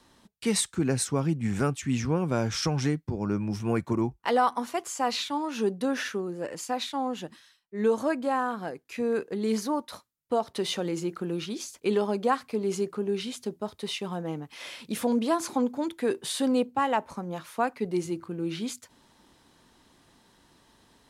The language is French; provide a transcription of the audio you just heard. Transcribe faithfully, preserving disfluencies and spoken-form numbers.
Qu'est-ce que la soirée du vingt-huit juin va changer pour le mouvement écolo? Alors, en fait, ça change deux choses. Ça change le regard que les autres portent sur les écologistes et le regard que les écologistes portent sur eux-mêmes. Il faut bien se rendre compte que ce n'est pas la première fois que des écologistes